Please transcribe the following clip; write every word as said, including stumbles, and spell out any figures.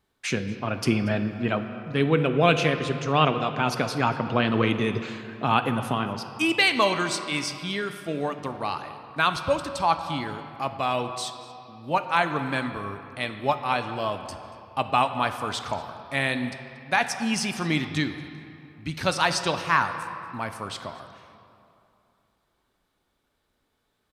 on a team, and you know they wouldn't have won a championship in Toronto without Pascal Siakam playing the way he did uh, in the finals. eBay Motors is here for the ride. Now I'm supposed to talk here about what I remember and what I loved about my first car, and that's easy for me to do because I still have my first car.